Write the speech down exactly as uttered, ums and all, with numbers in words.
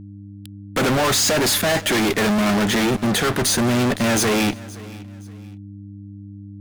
But a more satisfactory etymology interprets the name as a